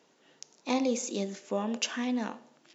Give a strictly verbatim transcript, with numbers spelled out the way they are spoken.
Alice is from China.